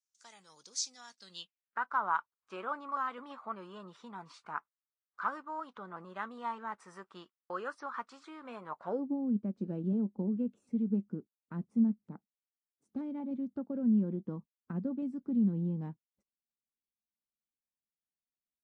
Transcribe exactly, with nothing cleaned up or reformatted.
からの脅しの後に、バカはジェロニモ・アルミホの家に避難した。カウボーイとの睨み合いは続き、およそはちじゅうめいのカウボーイたちが家を攻撃するべく集まった。伝えられるところによると、アドベ作りの家が